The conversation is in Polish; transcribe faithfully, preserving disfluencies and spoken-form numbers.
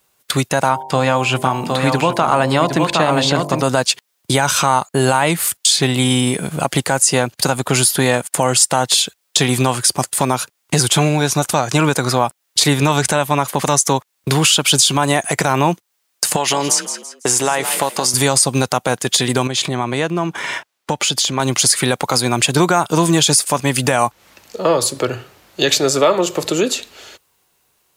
Twittera, to ja używam to Tweetbota, ja ale nie Tweetbota, o tym chciałem jeszcze tylko dodać. Yaha Live, czyli aplikację, która wykorzystuje Force Touch, czyli w nowych smartfonach. Jezu, czemu mówię na twarzach? Nie lubię tego słowa. Czyli w nowych telefonach po prostu dłuższe przytrzymanie ekranu, tworząc z Live Photos dwie osobne tapety, czyli domyślnie mamy jedną, po przytrzymaniu przez chwilę pokazuje nam się druga, również jest w formie wideo. O, super. Jak się nazywa? Możesz powtórzyć?